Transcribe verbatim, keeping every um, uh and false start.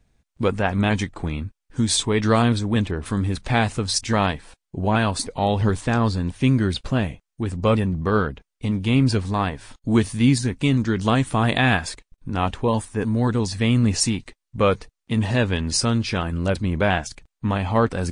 But that magic queen, whose sway drives winter from his path of strife, whilst all her thousand fingers play, with bud and bird, in games of life. With these a kindred life I ask, not wealth that mortals vainly seek, but, in heaven's sunshine let me bask, my heart as